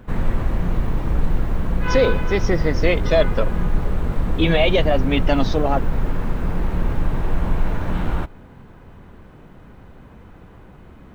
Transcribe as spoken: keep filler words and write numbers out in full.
Sì, sì, sì, sì, sì, certo. I media trasmettono solo la...